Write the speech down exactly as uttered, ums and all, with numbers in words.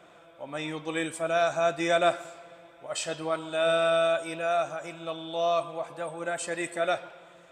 ومن يضلل فلا هادي له، وأشهد أن لا إله إلا الله وحده لا شريك له،